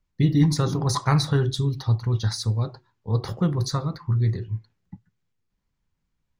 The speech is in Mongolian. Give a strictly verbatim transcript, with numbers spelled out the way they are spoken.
Бид энэ залуугаас ганц хоёр зүйл тодруулж асуугаад удахгүй буцаагаад хүргээд ирнэ.